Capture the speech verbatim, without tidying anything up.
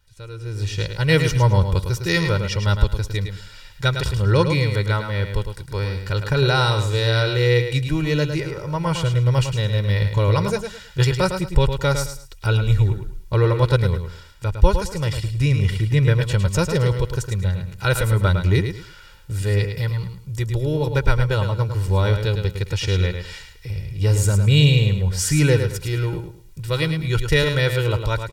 הצד הזה זה שאני אוהב לשמוע מאוד פודקאסטים, ואני שומע פודקאסטים גם טכנולוגיים וגם כלכלה ועל גידול ילדים, ממש, אני ממש נהנה מכל העולם הזה, וחיפשתי פודקאסט על ניהול, על עולמות הניהול. והפודקאסטים היחידים, יחידים באמת שמצאתי, הם היו פודקאסטים, א' הם היו באנגלית, והם דיברו הרבה פעמים ברמה גם גבוהה יותר בקטע של יזמים או סי-לבל, כאילו דברים יותר מעבר לפרקטיקה.